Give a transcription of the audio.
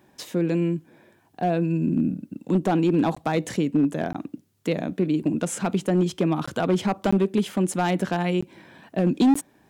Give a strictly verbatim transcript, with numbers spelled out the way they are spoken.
füllen ähm, und dann eben auch beitreten der, der Bewegung. Das habe ich dann nicht gemacht. Aber ich habe dann wirklich von zwei, drei ähm, Ins-